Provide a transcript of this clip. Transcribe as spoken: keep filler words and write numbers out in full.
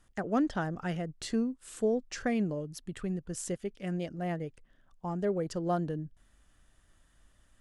At one time, I had two full train loads between the Pacific and the Atlantic on their way to London.